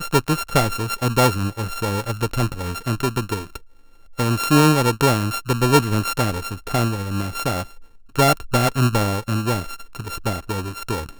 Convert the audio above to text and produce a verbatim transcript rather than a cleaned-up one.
With this crisis, a dozen or so of the Templars entered the gate, and seeing at a glance the belligerent status of Conway and myself, dropped bat and ball and rushed to the spot where we stood.